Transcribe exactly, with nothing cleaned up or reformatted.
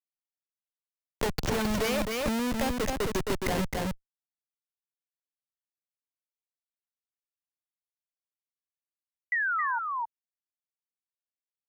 Opción D, nunca se especifican.